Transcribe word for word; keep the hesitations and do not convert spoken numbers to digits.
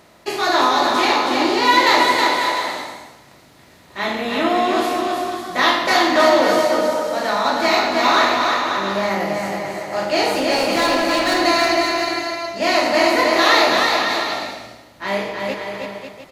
for the object and we use that and those for the object not nearest. Okay, see the example given there. Yes, there is a kite. I, I, I